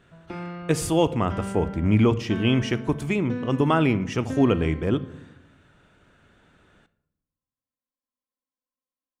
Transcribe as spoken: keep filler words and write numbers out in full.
עשרות מעטפות עם מילות שירים שכותבים רנדומליים שלחו ללייבל,